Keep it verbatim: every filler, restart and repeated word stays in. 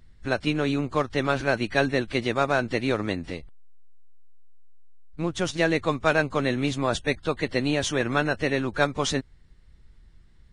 platino y un corte más radical del que llevaba anteriormente. Muchos ya le comparan con el mismo aspecto que tenía su hermana Terelu Campos en